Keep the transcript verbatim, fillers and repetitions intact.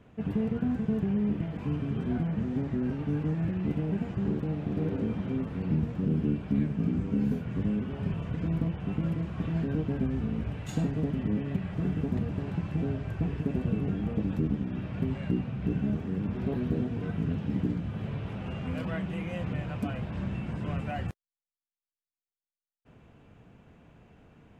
Whenever I dig in, man, I'm like going back.